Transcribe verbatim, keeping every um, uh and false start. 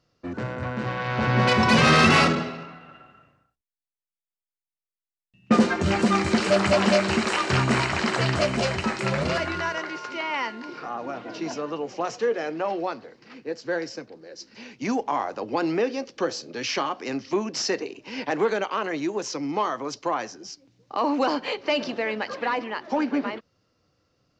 I do not understand. Ah, uh, well, she's a little flustered, and no wonder. It's very simple, miss. You are the one millionth person to shop in Food City, and we're going to honor you with some marvelous prizes. Oh, well, thank you very much, but I do not... Oh, wait, wait, wait.